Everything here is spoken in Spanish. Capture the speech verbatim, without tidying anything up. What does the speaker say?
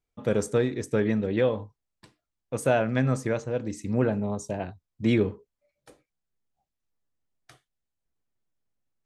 pero estoy, estoy viendo yo. O sea, al menos si vas a ver, disimula, ¿no? O sea, digo.